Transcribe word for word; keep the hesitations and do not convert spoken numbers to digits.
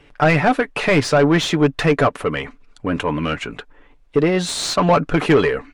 "I have a case I wish you would take up for me," went on the merchant. "It is somewhat peculiar.